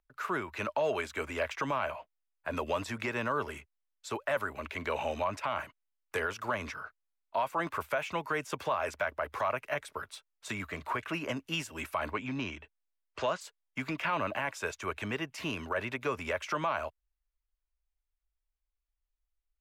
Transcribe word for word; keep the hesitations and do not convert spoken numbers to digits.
crew can always go the extra mile, and the ones who get in early so everyone can go home on time. There's Grainger, offering professional-grade supplies backed by product experts so you can quickly and easily find what you need. Plus, you can count on access to a committed team ready to go the extra mile.